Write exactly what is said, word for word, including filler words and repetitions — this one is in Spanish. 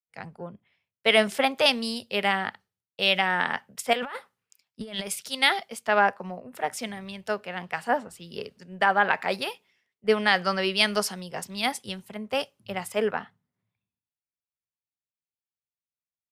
Cancún, pero enfrente de mí era era selva, y en la esquina estaba como un fraccionamiento que eran casas, así, eh, dada la calle, de una donde vivían dos amigas mías, y enfrente era selva.